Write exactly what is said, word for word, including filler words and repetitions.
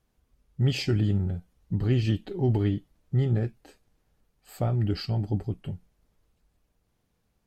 Micheline Brigitte Aubry Ninette, femme de chambre breton.